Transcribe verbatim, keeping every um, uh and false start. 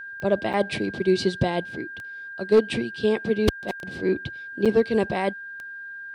but a bad tree produces bad fruit. A good tree can't produce bad fruit, neither can a bad